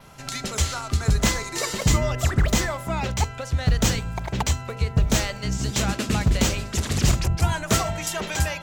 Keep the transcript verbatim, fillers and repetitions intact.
Let's meditate. Forget the madness and try to block the hate. Trying to focus up and make